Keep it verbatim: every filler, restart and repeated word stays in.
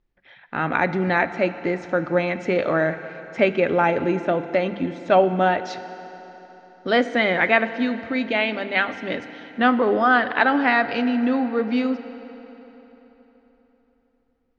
Um, I do not take this for granted or take it lightly, so thank you so much. Listen, I got a few pre-game announcements. Number one, I don't have any new reviews